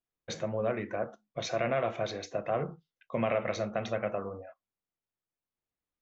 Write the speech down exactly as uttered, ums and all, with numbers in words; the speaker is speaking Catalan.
Aquesta modalitat passaran a la fase estatal com a representants de Catalunya.